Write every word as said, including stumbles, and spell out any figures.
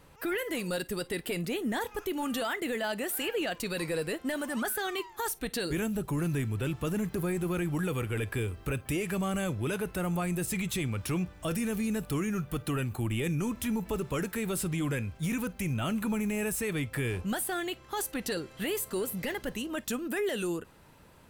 குழந்தை மருத்துவத்திற்கென்றே நாற்பத்தி மூன்று ஆண்டுகளாக சேவையாற்றி வருகிறது நமது மசானிக் ஹாஸ்பிட்டல். பிறந்த குழந்தை முதல் பதினெட்டு வயது வரை உள்ளவர்களுக்கு பிரத்யேகமான உலகத்தரம் வாய்ந்த சிகிச்சை மற்றும் அதிநவீன தொழில்நுட்பத்துடன் கூடிய நூற்றி முப்பது படுக்கை வசதியுடன் இருபத்தி நான்கு மணி நேர சேவைக்கு மசானிக் ஹாஸ்பிட்டல், ரேஸ்கோர்ஸ், கணபதி மற்றும் வெள்ளலூர்.